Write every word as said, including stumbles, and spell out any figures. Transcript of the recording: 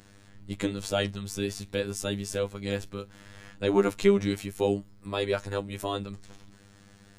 You couldn't have saved them, so this is better to save yourself, I guess, but they would have killed you if you fall. Maybe I can help you find them.